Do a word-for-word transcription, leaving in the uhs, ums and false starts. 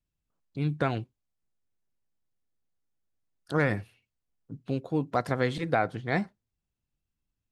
Então, é, um pouco através de dados, né?